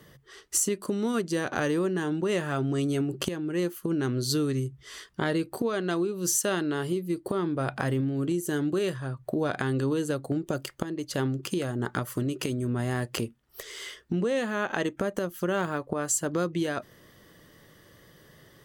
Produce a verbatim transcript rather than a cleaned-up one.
Siku moja aliona mbweha mwenye mkia mrefu na mzuri. Alikuwa na wivu sana hivi kwamba alimuuliza mbweha kuwa angeweza kumpa kipande cha mkia na afunike nyuma yake. Mbweha alipata furaha kwa sababu ya